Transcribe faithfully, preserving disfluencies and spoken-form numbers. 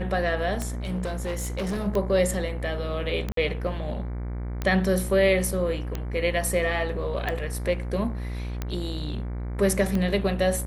pagadas, entonces eso es un poco desalentador el ver como tanto esfuerzo y como querer hacer algo al respecto y pues que a final de cuentas